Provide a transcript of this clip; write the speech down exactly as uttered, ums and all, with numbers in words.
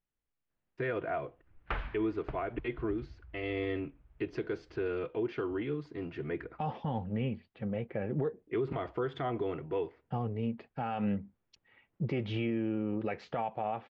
Sailed out. It was a five day cruise, and it took us to Ocho Rios in Jamaica. Oh, neat. Jamaica. We're, It was my first time going to both. oh, neat. Um, did you like stop off